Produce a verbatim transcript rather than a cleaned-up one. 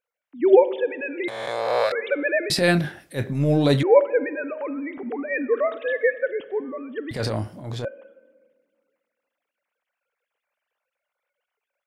juokseminen liikkuu menemiseen, että mulle juokseminen on niin kuin mun endurance ja kestävyyskunnolla. Mikä se on? Onko se?